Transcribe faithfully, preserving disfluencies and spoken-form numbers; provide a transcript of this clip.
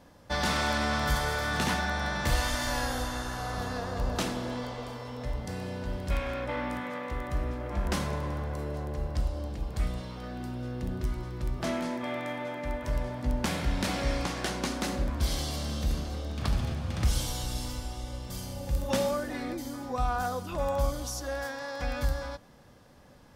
Forty wild horses